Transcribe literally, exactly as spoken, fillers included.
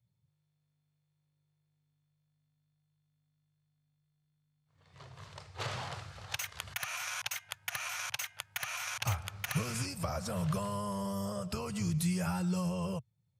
Mo sì fàṣàn gan-an tójú tí a lọ.